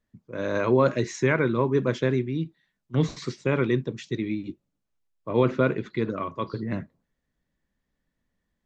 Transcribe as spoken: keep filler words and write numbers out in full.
فهو السعر اللي هو بيبقى شاري بيه نص السعر اللي انت مشتري بيه. فهو الفرق في كده اعتقد يعني.